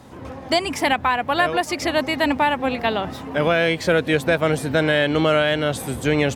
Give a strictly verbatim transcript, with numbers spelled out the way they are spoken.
Δεν ήξερα πάρα πολλά, Εγώ... απλώς ήξερα ότι ήταν πάρα πολύ καλός. Εγώ ήξερα ότι ο Στέφανος ήταν νούμερο ένα στους juniors